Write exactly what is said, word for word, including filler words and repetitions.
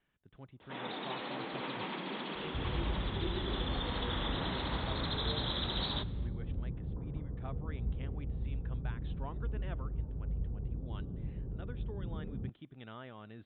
The twenty-three was crossing. We wish Mike a speedy recovery and can't wait to see him come back stronger than ever in twenty twenty-one. Another storyline we've been keeping an eye on is